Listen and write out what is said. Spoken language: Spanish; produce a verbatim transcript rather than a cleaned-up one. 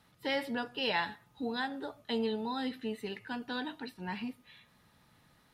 Se desbloquea jugando en el modo difícil con todos los personajes.